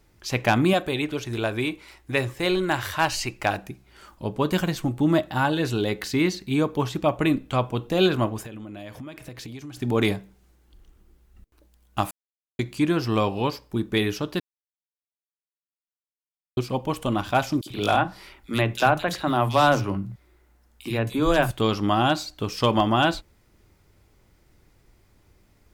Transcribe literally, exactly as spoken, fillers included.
Σε καμία περίπτωση δηλαδή δεν θέλει να χάσει κάτι. Οπότε χρησιμοποιούμε άλλες λέξεις ή, όπως είπα πριν, το αποτέλεσμα που θέλουμε να έχουμε και θα εξηγήσουμε στην πορεία. Αυτό είναι ο κύριος λόγος που οι περισσότεροι όπως το να χάσουν κιλά μετά τα ξαναβάζουν. Γιατί ο εαυτός μας, το σώμα μας,